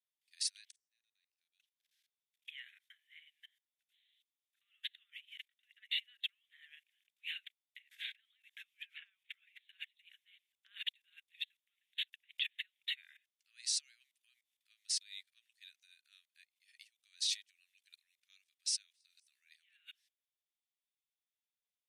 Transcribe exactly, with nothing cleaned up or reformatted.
Okay, so that's the other they covered. Yeah, and then Cool Story, yeah, actually that's wrong, Aaron. We have uh, Film Like the Pillars of How Friday, Saturday, and then after that there's the Women's Adventure Film Tour. Oh, wait, sorry, I'm, I'm, I'm mistake. I'm looking at the um, at your guys' schedule and I'm looking at the wrong part of it myself, so that's not really helping. Yeah.